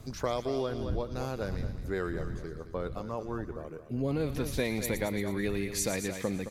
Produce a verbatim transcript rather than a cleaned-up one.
travel and whatnot, I mean, very unclear, but I'm not worried about it. One of the things that got me really excited from the